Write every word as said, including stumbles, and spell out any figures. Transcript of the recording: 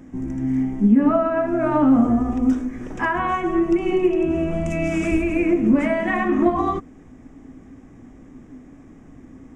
You're all I need when I'm home.